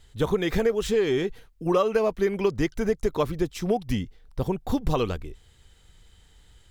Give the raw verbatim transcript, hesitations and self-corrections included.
যখন এখানে বসে উড়াল দেওয়া প্লেনগুলো দেখতে দেখতে কফিতে চুমুক দিই, তখন খুব ভালো লাগে।